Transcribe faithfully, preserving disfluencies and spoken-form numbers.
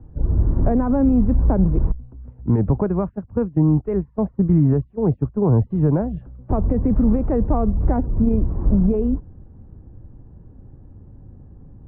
un avant-midi pour s'amuser. Mais pourquoi devoir faire preuve d'une telle sensibilisation et surtout à un si jeune âge? Parce que c'est prouvé que le port du casque, il est